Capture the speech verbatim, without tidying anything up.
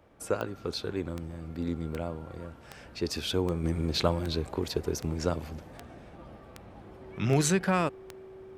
Sali patrzyli na mnie, bili mi brawo. Ja się cieszyłem i myślałem, że kurczę, to jest mój zawód. Muzyka